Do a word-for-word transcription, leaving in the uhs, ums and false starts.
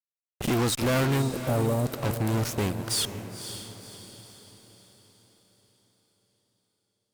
He was learning a lot of new things.